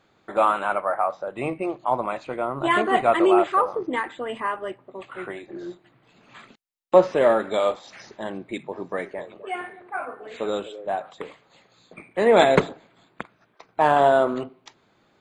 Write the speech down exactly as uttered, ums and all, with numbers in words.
gone out of our house, though. Do you think all the mice are gone? Yeah, I think but, we got I the mean, last houses one. naturally have, like, little creeks. And... Plus, there are ghosts and people who break in. Yeah, probably. So there's that, too. Anyways, um,